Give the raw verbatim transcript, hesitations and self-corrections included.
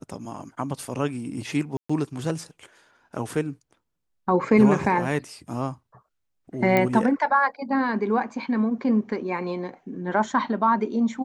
طب ما محمد فراج يشيل بطولة مسلسل او فيلم او فيلم لوحده فعلا. عادي، اه. آه، و طب انت بقى كده دلوقتي احنا ممكن ت... يعني ن- نرشح لبعض ايه نشوف